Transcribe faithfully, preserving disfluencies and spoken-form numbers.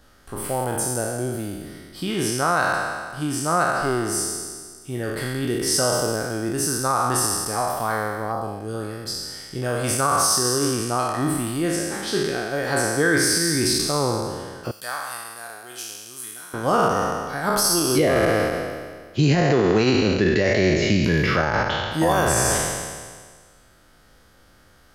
performance in that movie, he is not, he's not his, you know, comedic self in that movie. This is not Missus Doubtfire or Robin Williams. You know, he's not silly, he's not goofy. He is actually has a very serious tone about him in that original movie. I love it. I absolutely yeah. love it. He had the weight of the decades he'd been trapped. Yes.